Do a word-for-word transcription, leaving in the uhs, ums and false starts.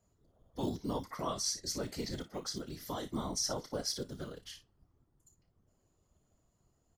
Bald Knob Cross is located approximately five miles southwest of the village.